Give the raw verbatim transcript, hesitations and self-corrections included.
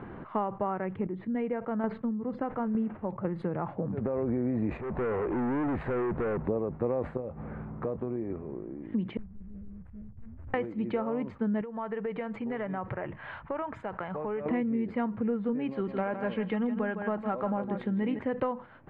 Խաղապարակելություն է իրականացնում ռուսական մի փոքր զորախումբ։ Այս վիճահորից տներում ադրբեջանցիներ են ապրել, որոնք սակայն խորհրդային միության փլուզումից ու տարածաշրջանում բրկված հակամարտություններից հետո